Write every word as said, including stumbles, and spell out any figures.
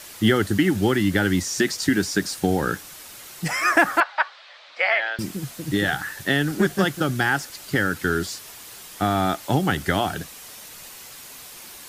Yo, to be Woody, you got to be six two to six four. Dead. Yeah, and with like the masked characters, uh, oh my god.